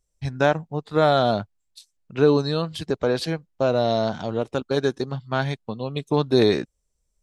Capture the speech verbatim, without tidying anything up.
agendar otra reunión, si te parece, para hablar tal vez de temas más económicos, de